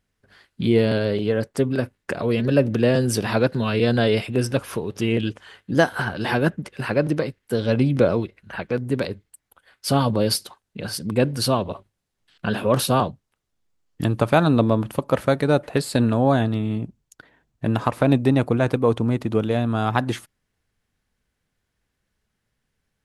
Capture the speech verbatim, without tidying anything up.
ي- يرتب لك او يعمل لك بلانز لحاجات معينة، يحجز لك في اوتيل. لا، الحاجات دي الحاجات دي بقت غريبة قوي، الحاجات دي بقت صعبة يا اسطى، يا اسطى بجد صعبة. الحوار صعب. انت فعلا لما بتفكر فيها كده تحس ان هو يعني ان حرفيا الدنيا كلها تبقى اوتوميتد، ولا يعني ما حدش